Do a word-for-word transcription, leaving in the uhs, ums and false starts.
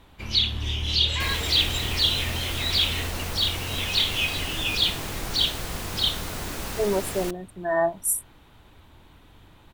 Emociones más